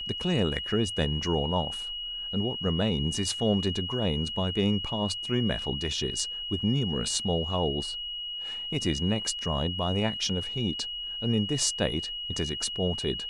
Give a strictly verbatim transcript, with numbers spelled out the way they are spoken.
The clear liquor is then drawn off, and what remains is formed into grains by being passed through metal dishes with numerous small holes. It is next dried by the action of heat, and in this state it is exported.